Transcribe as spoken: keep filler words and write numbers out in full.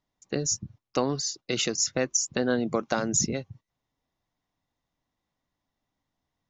Tots aquests fets tenen importància.